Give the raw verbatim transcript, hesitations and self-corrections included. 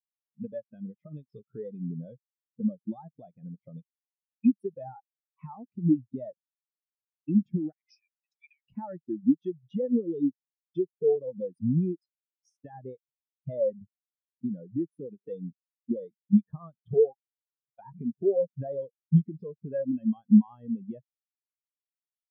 the best animatronics or creating, you know, the most lifelike animatronics. It's about how can we get interaction between our characters, which are generally just thought of as mute, static, head, you know, this sort of thing, where you can't talk back and forth. They, you can talk to them and they might mime a yes